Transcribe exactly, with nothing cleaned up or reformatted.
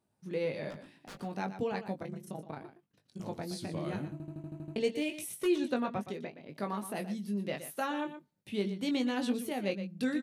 voulait euh, être comptable pour la compagnie de son père, une oh, compagnie super. familiale. Elle était excitée justement parce que ben, elle commence sa vie d'universitaire, puis elle déménage aussi avec deux